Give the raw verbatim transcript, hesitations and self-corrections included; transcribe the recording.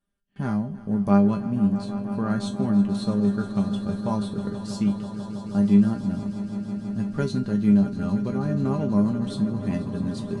How, or by what means, for I scorn to sully her cause by falsehood or deceit, I do not know. At present I do not know, but I am not alone or single-handed in this business.